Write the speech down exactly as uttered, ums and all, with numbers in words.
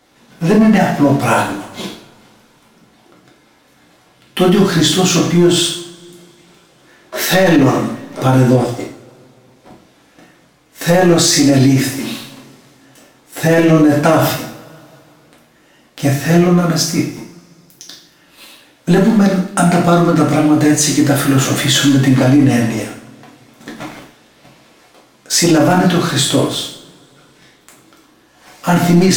Δεν είναι απλό πράγμα. Τότε ο Χριστός, ο οποίος θέλον παρεδόθη, θέλον συνελήφθη, θέλον ετάφη και θέλον αναστήθη. Βλέπουμε, αν τα πάρουμε τα πράγματα έτσι και τα φιλοσοφήσουμε με την καλή έννοια, συλλαμβάνεται ο Χριστός. Αν θυμίσετε